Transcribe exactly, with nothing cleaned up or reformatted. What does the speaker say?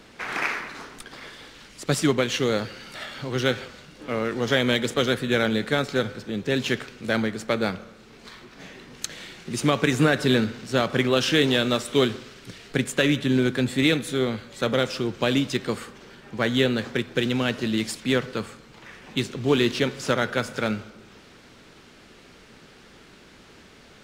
Спасибо большое, уважаемая госпожа федеральный канцлер, господин Тельчик, дамы и господа. Весьма признателен за приглашение на столь представительную конференцию, собравшую политиков, военных, предпринимателей, экспертов из более чем сорока стран.